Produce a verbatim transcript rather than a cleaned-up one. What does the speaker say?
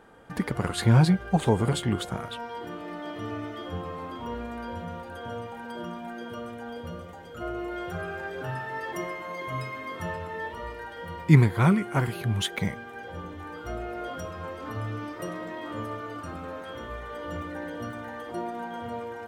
και παρουσιάζει ο Θόδωρος Λούστας. Η μεγάλη αρχιμουσική.